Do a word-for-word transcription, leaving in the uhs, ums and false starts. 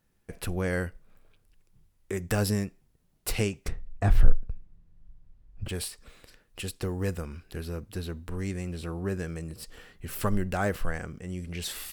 to where it doesn't take effort. Just just the rhythm. There's a there's a breathing, there's a rhythm, and it's from your diaphragm, and you can just